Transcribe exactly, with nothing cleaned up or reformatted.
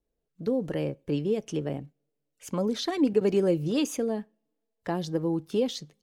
Доброе, приветливое. С малышами говорила весело, каждого утешит